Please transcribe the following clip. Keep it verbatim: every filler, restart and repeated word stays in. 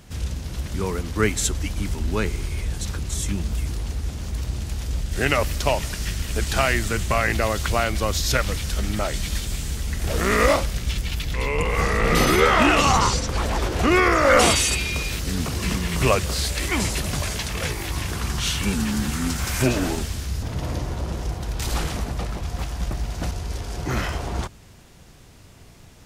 Your embrace of the evil way has consumed you. Enough talk. The ties that bind our clans are severed tonight. Blood stains to my blade. You fool.